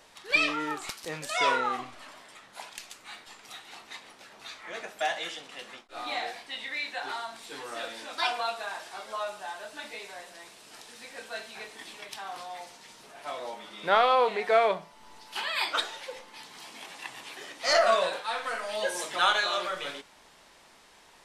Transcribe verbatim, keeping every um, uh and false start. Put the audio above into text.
He's insane. You're like a fat Asian kid. Yeah. Did you read the um? So, so, I love that. I love that. That's my favorite, I think. Just because like you get to see like how it all. How it all begins. No, yeah. Miko. Ken. Ew. I've read all of them. Not a lover, me.